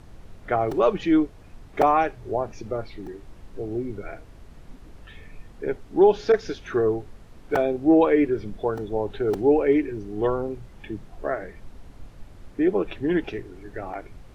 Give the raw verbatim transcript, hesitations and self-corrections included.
God loves you. God wants the best for you. Believe that. If rule six is true, then rule eight is important as well too. Rule eight is learn to pray. Be able to communicate with your God.